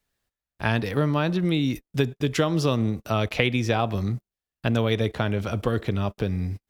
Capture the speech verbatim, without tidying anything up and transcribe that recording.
And it reminded me, the, the drums on uh, Katie's album and the way they kind of are broken up and